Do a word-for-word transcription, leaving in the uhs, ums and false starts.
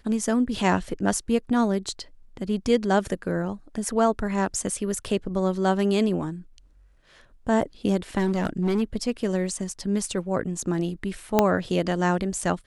On his own behalf, it must be acknowledged that he did love the girl, as well perhaps as he was capable of loving anyone. But he had found out many particulars as to Mister Wharton's money before he had allowed himself